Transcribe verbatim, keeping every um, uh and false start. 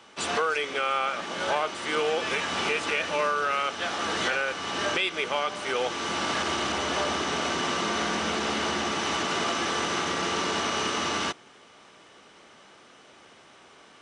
It's burning uh, hog fuel, it, it, it, or uh, uh, mainly hog fuel.